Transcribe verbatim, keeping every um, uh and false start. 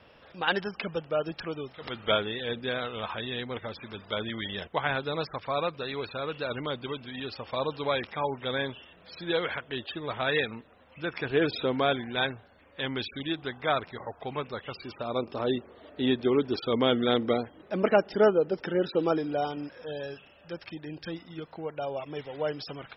معني dadka badbaaday tiradooda ka badbaaday ee hayay markaasi badbaaday weeyaan waxay hadana safaaradda iyo wasaaradda arrimaha dibadda iyo safaaraddu ay ka howlgaleen sidii ay u xaqiijin lahaayeen dadka reer Somaliland ee mas'uuliyadda gaarka xukuumadda ka sii saaran tahay iyo dawladda Somaliland ba marka tirada dadka reer Somaliland ee dadkii dhintay iyo kuwa dhaawacmayba way misamarka